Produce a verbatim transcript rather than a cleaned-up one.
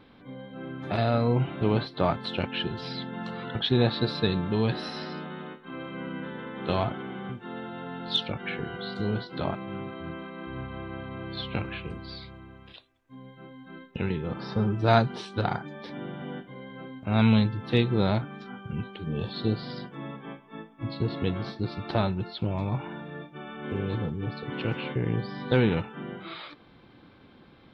L, lowest dot structures. Actually, let's just say lowest dot structures. Lowest dot structures. There we go. So that's that. And I'm going to take that and do this. Just, let's just make this just a tad bit smaller. List of structures. There we go.